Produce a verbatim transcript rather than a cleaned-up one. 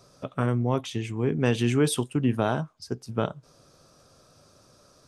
un mois que j'ai joué, mais j'ai joué surtout l'hiver, cet hiver.